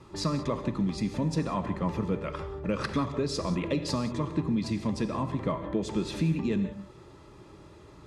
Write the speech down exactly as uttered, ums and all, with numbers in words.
Saaiklagtekommissie van Suid-Afrika verwittig. Rig klagtes aan die Uitsaai Klagtekommissie van Suid-Afrika, posbus vier een